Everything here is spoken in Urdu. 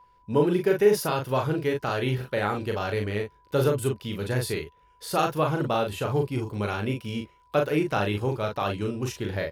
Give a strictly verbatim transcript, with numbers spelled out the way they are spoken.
مملکت ساتواہن کے تاریخ قیام کے بارے میں تذبذب کی وجہ سے ساتواہن بادشاہوں کی حکمرانی کی قطعی تاریخوں کا تعین مشکل ہے۔